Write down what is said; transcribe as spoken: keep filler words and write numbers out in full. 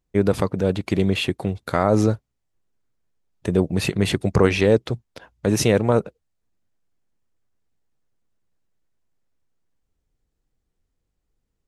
meio da faculdade, eu queria mexer com casa, entendeu? Mexer, mexer com projeto. Mas assim, era uma.